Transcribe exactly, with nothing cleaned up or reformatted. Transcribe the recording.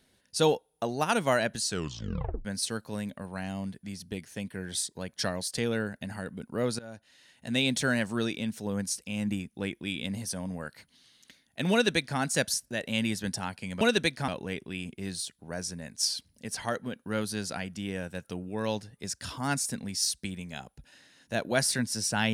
So a lot of our episodes have been circling around these big thinkers like Charles Taylor and Hartmut Rosa, and they in turn have really influenced Andy lately in his own work. And one of the big concepts that Andy has been talking about, one of the big concepts lately is resonance. It's Hartmut Rosa's idea that the world is constantly speeding up, that Western society